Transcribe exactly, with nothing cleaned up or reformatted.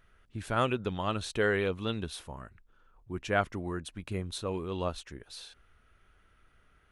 He founded the monastery of Lindisfarne, which afterwards became so illustrious.